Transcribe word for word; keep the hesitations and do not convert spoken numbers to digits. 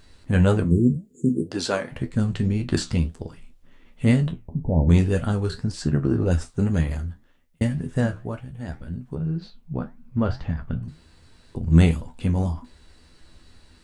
In another mood, he would desire to come to me disdainfully, and tell me that I was considerably less than a man, and that what had happened was what must happen. The male came along.